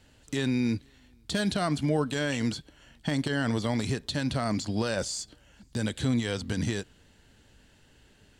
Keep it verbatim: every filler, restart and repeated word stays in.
In ten times more games, Hank Aaron was only hit ten times less than Acuna has been hit